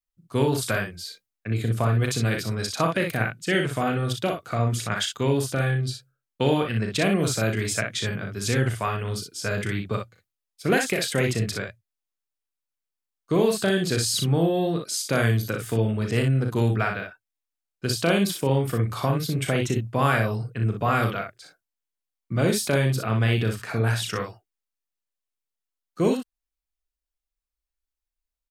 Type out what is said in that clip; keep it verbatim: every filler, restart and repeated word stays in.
gallstones, and you can find written notes on this topic at zero to finals dot com slash gallstones or in the general surgery section of the Zero to Finals surgery book. So let's get straight into it. Gallstones are small stones that form within the gallbladder. The stones form from concentrated bile in the bile duct. Most stones are made of cholesterol. Gall